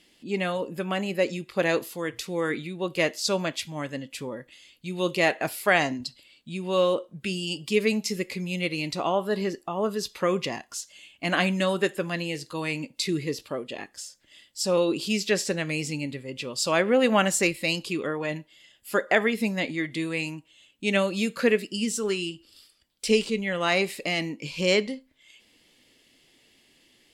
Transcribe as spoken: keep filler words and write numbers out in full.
you know, the money that you put out for a tour, you will get so much more than a tour. You will get a friend. You will be giving to the community and to all that his, all of his projects. And I know that the money is going to his projects. So he's just an amazing individual. So I really want to say thank you, Erwin, for everything that you're doing. You know, you could have easily taken your life and hid